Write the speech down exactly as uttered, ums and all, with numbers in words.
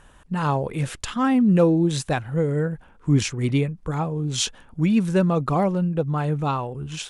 Now, if Time knows that her, whose radiant brows weave them a garland of my vows,